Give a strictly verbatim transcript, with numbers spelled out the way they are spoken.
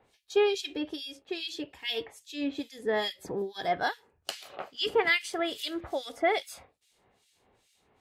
choose your bickies, choose your cakes, choose your desserts, whatever. You can actually import it